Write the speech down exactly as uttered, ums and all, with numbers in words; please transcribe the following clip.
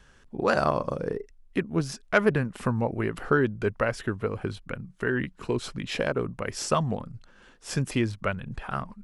Well, it was evident from what we have heard that Baskerville has been very closely shadowed by someone since he has been in town.